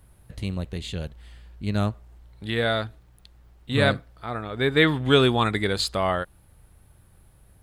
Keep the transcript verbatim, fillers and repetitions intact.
team like they should, you know? Yeah. Yeah, right. I don't know. They they really wanted to get a star.